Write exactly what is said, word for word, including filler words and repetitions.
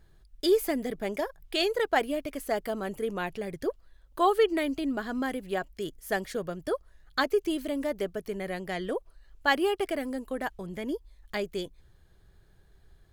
ఈ సందర్భంగా కేంద్ర పర్యాటక శాఖ మంత్రి మాట్లాడుతూ, కోవిడ్ నైంటీన్ మహమ్మారి వ్యాప్తి సంక్షోభంతో అతి తీవ్రంగా దెబ్బతిన్న రంగాల్లో పర్యాటక రంగం కూడా ఉందని, అయితే